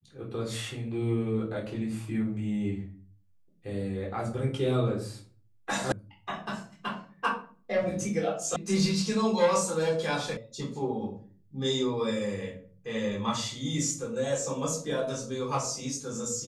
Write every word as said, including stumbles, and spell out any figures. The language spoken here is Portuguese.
Eu tô assistindo aquele filme é, As Branquelas. É muito engraçado. Tem gente que não gosta, né? Porque acha, tipo, meio é, é, machista, né? São umas piadas meio racistas, assim.